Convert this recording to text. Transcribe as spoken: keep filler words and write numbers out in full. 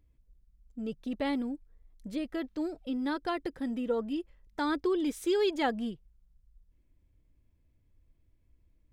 निक्की भैनु, जेकर तूं इन्ना घट्ट खंदी रौह्गी तां तूं लिस्सी होई जाह्गी।